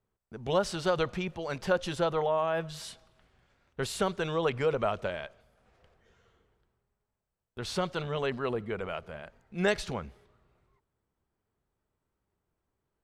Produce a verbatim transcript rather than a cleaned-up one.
that blesses other people and touches other lives, there's something really good about that. There's something really, really good about that. Next one.